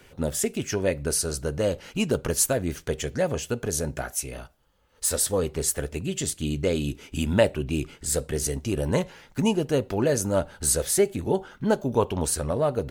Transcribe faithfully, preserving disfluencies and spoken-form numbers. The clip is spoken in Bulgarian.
на всеки човек да създаде и да представи впечатляваща презентация. Със своите стратегически идеи и методи за презентиране, книгата е полезна за всекиго, на когото му се налага